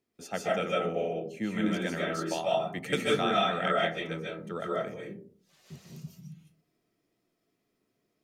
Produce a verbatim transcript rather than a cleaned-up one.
this hypothetical human is going to respond because we're not interacting with them directly.